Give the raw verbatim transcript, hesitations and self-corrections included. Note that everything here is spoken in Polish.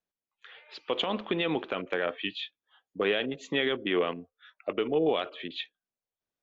"Z początku nie mógł tam trafić, bo ja nic nie robiłem, aby mu ułatwić."